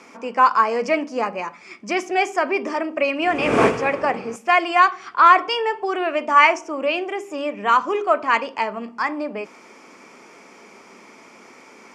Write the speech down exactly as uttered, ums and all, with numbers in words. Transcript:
का आयोजन किया गया, जिसमें सभी धर्म प्रेमियों ने बढ़ चढ़कर हिस्सा लिया। आरती में पूर्व विधायक सुरेंद्र सिंह, राहुल कोठारी एवं अन्य